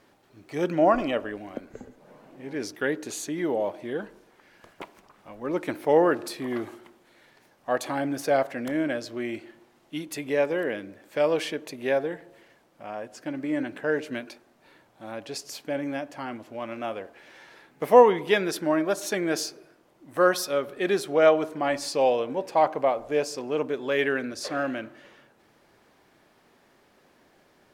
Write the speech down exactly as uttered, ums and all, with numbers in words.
Good morning, everyone. It is great to see you all here. Uh, we're looking forward to our time this afternoon as we eat together and fellowship together. Uh, it's going to be an encouragement, uh, just spending that time with one another. Before we begin this morning, let's sing this verse of "It is well with my soul," and we'll talk about this a little bit later in the sermon.